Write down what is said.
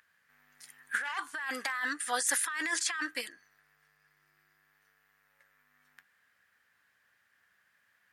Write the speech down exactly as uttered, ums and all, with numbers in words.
Rob Van Dam was the final champion.